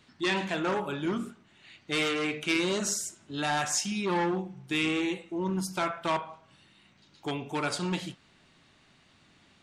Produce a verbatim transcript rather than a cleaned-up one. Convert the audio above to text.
Bianca Louv, eh, que es la C E O de un startup con corazón mexicano